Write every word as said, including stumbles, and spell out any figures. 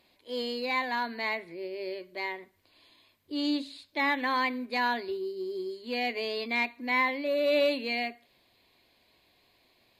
éjjel a mezőben. Isten angyali jövének melléjük,